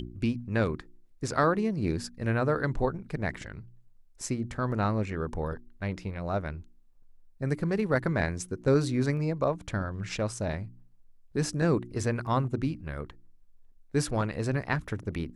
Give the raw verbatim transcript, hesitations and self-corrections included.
beat note is already in use in another important connection, see Terminology Report, nineteen eleven, and the committee recommends that those using the above terms shall say, "This note is an on-the-beat note. This one is an after-the-beat